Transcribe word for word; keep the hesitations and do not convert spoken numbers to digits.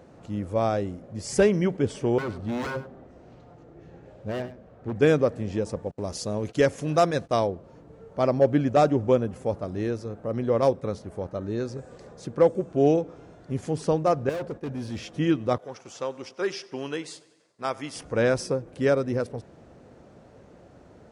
que vai de cem mil pessoas dia, né, podendo atingir essa população, e que é fundamental para a mobilidade urbana de Fortaleza, para melhorar o trânsito de Fortaleza, se preocupou em função da Delta ter desistido da construção dos três túneis na Via Expressa, que era de responsabilidade